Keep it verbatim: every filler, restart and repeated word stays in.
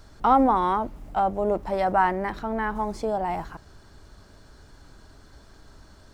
อ๋อหมอเอ่อบุรุษพยาบาลนะข้างหน้าห้องชื่ออะไรอะคะ